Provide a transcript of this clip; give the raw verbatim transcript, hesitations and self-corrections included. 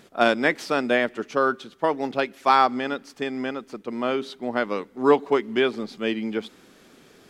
uh, next Sunday after church. It's probably going to take five minutes, ten minutes at the most. We're going to have a real quick business meeting, just